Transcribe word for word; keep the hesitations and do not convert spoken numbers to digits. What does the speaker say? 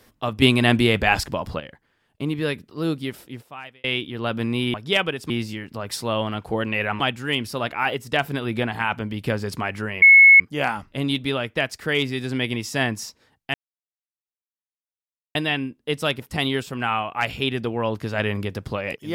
of being an N B A basketball player. And you'd be like, Luke, you're you're five eight, you're Lebanese. Like, yeah, but it's easier, like slow and uncoordinated. I'm my dream. So like, I, it's definitely gonna happen because it's my dream. Yeah. And you'd be like, that's crazy. It doesn't make any sense. And, and then it's like if ten years from now, I hated the world because I didn't get to play it. Yeah.